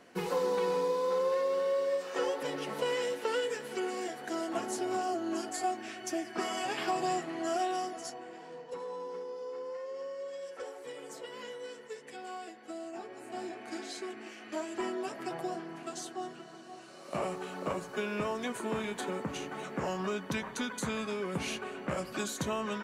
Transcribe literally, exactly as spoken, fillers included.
I've been longing for your touch. I'm addicted to the rush at this time.